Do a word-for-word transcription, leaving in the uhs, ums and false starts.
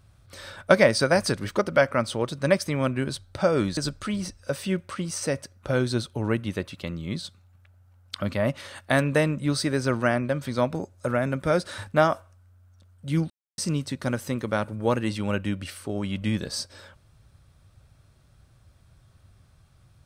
Okay, so that's it. We've got the background sorted. The next thing we want to do is pose. There's a, pre, a few preset poses already that you can use. Okay, and then you'll see there's a random, for example, a random pose. Now, you need to kind of think about what it is you want to do before you do this.